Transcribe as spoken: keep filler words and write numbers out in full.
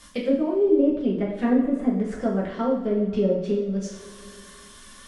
It was only lately that Francis had discovered how well dear Jane was.